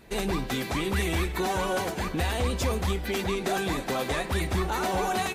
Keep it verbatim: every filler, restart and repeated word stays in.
Ni kipindiko na hicho kipindi ndo nilikuwaga kituko.